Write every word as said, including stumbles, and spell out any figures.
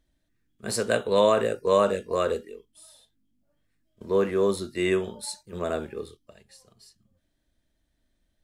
Mas a dar glória, glória, glória a Deus. Glorioso Deus e maravilhoso Pai que está no céu.